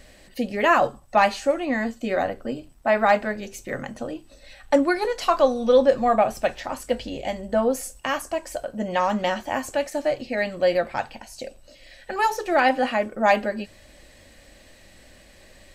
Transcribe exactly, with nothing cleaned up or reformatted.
figured out by Schrodinger theoretically, by Rydberg experimentally. And we're going to talk a little bit more about spectroscopy and those aspects, the non-math aspects of it, here in later podcasts too. And we also derived the Rydberg